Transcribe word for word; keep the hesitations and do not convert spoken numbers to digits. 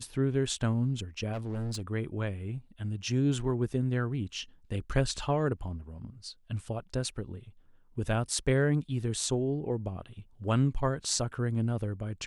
threw their stones or javelins a great way, and the Jews were within their reach, they pressed hard upon the Romans and fought desperately, without sparing either soul or body, one part succoring another by